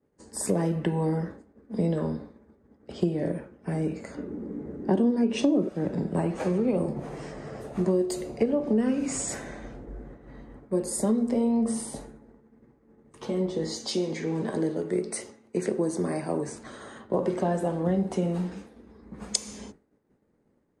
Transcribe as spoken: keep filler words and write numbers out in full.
slide door, you know, here. Like, I don't like shower curtain, like for real. But it looked nice. But some things can just change room a little bit if it was my house. But because I'm renting,